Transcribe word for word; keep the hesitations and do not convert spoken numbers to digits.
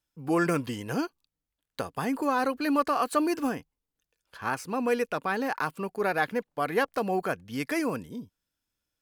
बोल्न दिइनँ? तपाईँको आरोपले म त अचम्मित भएँ। खासमा मैले तपाईँलाई आफ्नो कुरा राख्ने पर्याप्त मौका दिएकै हो नि।